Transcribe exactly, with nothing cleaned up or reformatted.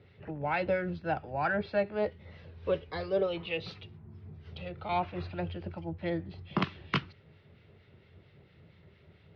why there's that water segment, which I literally just took off. It's connected with a couple pins.